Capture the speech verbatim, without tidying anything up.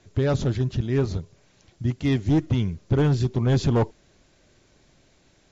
peço a gentileza de que evitem trânsito nesse local.